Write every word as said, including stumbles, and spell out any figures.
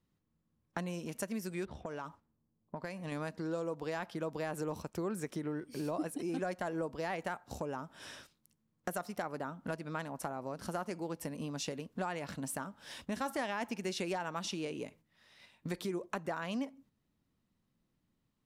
אני יצאתי מזוגיות חולה, אוקיי? אני אומרת לא לא בריאה, כי לא בריאה זה לא חתול, זה כאילו לא, אז היא לא הייתה לא בריאה, היא הייתה חולה. עזבתי את העבודה, לא יודעת במה אני רוצה לעבוד, חזרתי לגור אצל אמא שלי, לא היה לי הכנסה, ונכנסתי לריאליטי כדי שיהיה לה מה שיהיה יהיה. וכאילו עדיין,